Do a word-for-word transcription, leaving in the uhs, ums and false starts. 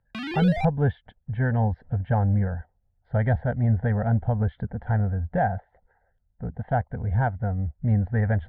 unpublished journals of John Muir. So I guess that means they were unpublished at the time of his death, but the fact that we have them means they eventually